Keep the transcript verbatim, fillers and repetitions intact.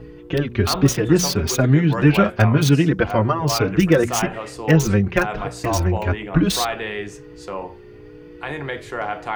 Quelques spécialistes s'amusent déjà à mesurer les performances des Galaxy S vingt-quatre, S vingt-quatre Plus